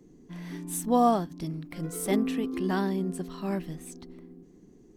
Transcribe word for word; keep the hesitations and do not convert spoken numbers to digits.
swathed in concentric lines of harvest,